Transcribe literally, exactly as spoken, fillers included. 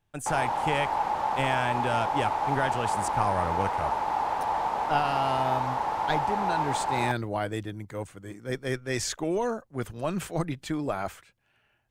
onside kick. And, uh, yeah, congratulations, Colorado. What a cup. Um, I didn't understand why they didn't go for the they, – they, they score with one forty-two left.